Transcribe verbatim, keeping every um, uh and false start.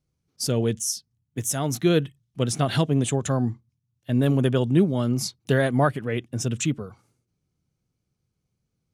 So it's it sounds good, but it's not helping the short term. And then when they build new ones, they're at market rate instead of cheaper.